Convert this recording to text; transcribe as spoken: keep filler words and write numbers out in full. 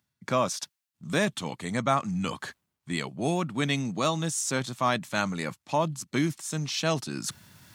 Cost. They're talking about Nook, the award-winning wellness-certified family of pods, booths, and shelters